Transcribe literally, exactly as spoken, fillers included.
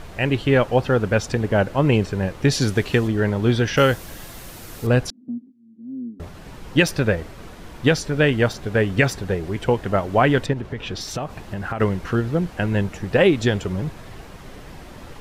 Andy here, author of the best Tinder guide on the internet. This is the Kill You're in a Loser show. Let's go. Yesterday, yesterday, yesterday, yesterday, we talked about why your Tinder pictures suck and how to improve them. And then today, gentlemen,